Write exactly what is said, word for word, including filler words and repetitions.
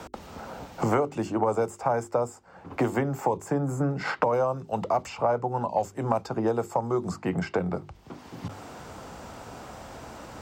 Wörtlich übersetzt heißt das Gewinn vor Zinsen, Steuern und Abschreibungen auf immaterielle Vermögensgegenstände.